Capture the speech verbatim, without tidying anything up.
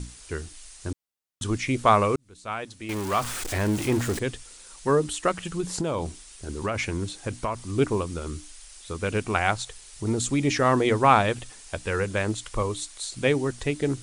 and the which he followed, besides being rough and intricate, were obstructed with snow, and the Russians had thought little of them, so that at last, when the Swedish army arrived at their advanced posts, they were taken